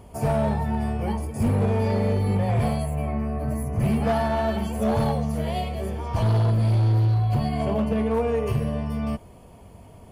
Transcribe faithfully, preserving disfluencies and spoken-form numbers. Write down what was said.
Someone take it away.